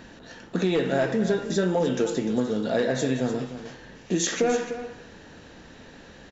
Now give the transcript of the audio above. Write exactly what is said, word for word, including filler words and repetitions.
Okay, yeah, I think this one, this one more interesting. More interesting. I ask you this one. Ah. Describe